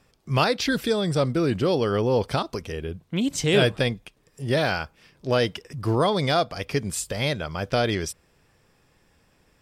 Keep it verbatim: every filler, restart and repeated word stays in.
My true feelings on Billy Joel are a little complicated. Me too. I think, yeah. Like, growing up, I couldn't stand him. I thought he was